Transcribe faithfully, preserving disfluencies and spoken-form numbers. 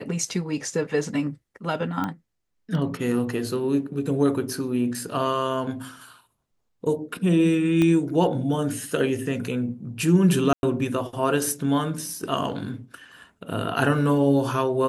at least two weeks of visiting Lebanon. Okay, okay. So we we can work with two weeks. Um, okay, what month are you thinking? June, July would be the hottest months. Um, uh, I don't know how well